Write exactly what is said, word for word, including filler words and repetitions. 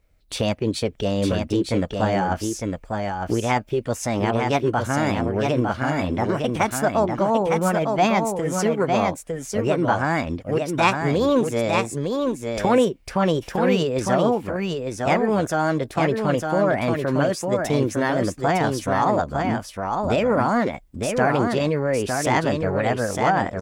championship game championship or deep in the playoffs, deep in the playoffs, we'd have people saying, "Oh, we're getting behind, we're getting behind." I'm like, "That's the whole goal. We want to advance to the Super Bowl. We're getting behind." Which that means is that means is twenty twenty-three is over. Everyone's on to twenty twenty-four, and for most of the teams not in the playoffs, for all of them, they were on it starting January seventh or whatever it was.